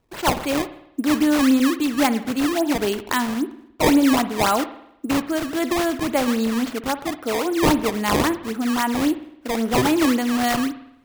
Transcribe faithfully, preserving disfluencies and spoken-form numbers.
सासे गोदोमिन बिगियानगिरि महरै आं तामिलनाडुआव बेफोर गोदो गोदायनि मुसुखाफोरखौ नागिरना दिहुननानै रंजानाय मोन्दोंमोन।